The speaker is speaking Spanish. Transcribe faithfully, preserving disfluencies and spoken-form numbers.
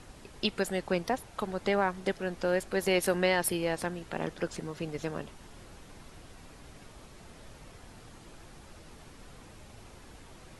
Y pues me cuentas cómo te va. De pronto después de eso me das ideas a mí para el próximo fin de semana.